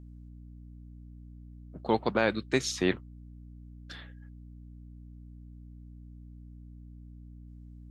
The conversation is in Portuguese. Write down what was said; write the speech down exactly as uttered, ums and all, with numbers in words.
O Crocodile é do terceiro.